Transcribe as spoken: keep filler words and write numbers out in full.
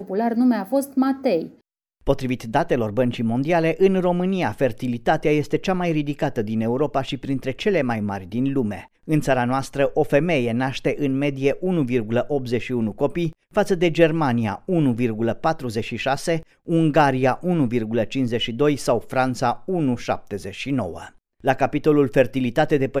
popular nume a fost Matei. Potrivit datelor Băncii Mondiale, în România fertilitatea este cea mai ridicată din Europa și printre cele mai mari din lume. În țara noastră, o femeie naște în medie unu virgulă optzeci și unu copii, față de Germania unu virgulă patruzeci și șase, Ungaria unu virgulă cincizeci și doi sau Franța unu virgulă șaptezeci și nouă. La capitolul fertilitate de